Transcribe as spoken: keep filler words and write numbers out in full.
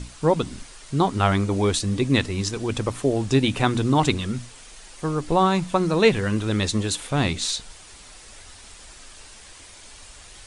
Robin, not knowing the worse indignities that were to befall did he come to Nottingham, for reply flung the letter into the messenger's face.